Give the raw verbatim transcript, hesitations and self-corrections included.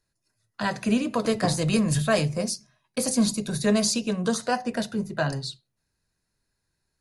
Al adquirir hipotecas de bienes raíces, estas instituciones siguen dos prácticas principales.